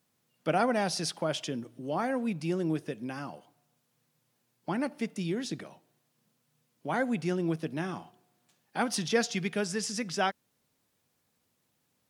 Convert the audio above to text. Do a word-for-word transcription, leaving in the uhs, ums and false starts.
But I would ask this question, why are we dealing with it now? Why not fifty years ago? Why are we dealing with it now? I would suggest to you because this is exactly